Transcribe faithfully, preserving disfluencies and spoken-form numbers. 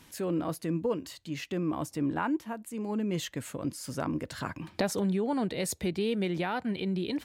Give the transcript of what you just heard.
Aktionen aus dem Bund, die Stimmen aus dem Land hat Simone Mischke für uns zusammengetragen. Dass Union und S P D Milliarden in die Infrastruktur